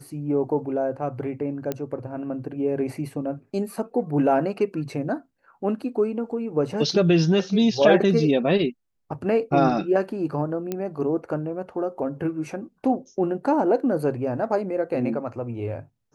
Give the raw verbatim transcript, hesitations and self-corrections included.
CEO को बुलाया था, ब्रिटेन का जो प्रधानमंत्री है ऋषि सुनक, इन सबको बुलाने के पीछे ना उनकी कोई ना कोई वजह थी। उसका बिजनेस ताकि भी वर्ल्ड के, स्ट्रेटेजी है भाई। अपने हाँ। इंडिया की इकोनॉमी में ग्रोथ करने में थोड़ा कंट्रीब्यूशन, तो उनका अलग नजरिया है ना भाई, मेरा कहने का मतलब ये है।